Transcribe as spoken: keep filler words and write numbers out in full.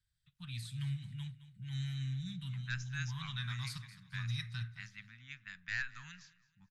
Por isso, num, num, num mundo, num, num humano, né, na nosso planeta,